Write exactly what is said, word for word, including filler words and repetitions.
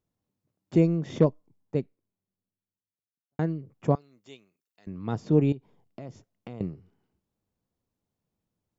Chng Seok Tin Tan Chuan Jin and Masuri S N